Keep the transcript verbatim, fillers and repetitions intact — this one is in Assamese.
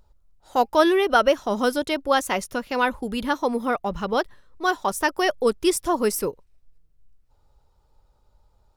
সকলোৰে বাবে সহজতে পোৱা স্বাস্থ্যসেৱাৰ সুবিধাসমূহৰ অভাৱত মই সঁচাকৈয়ে অতিষ্ঠ হৈছোঁ।